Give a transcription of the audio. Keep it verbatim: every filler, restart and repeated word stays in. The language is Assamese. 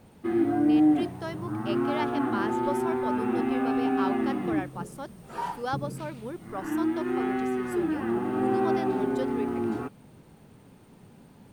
নেতৃত্বই মোক একেৰাহে পাঁচ বছৰ পদোন্নতিৰ বাবে আওকাণ কৰাৰ পাছত যোৱা বছৰ মোৰ প্ৰচণ্ড খং উঠিছিল যদিও কোনোমতে ধৈৰ্য ধৰি থাকিলোঁ।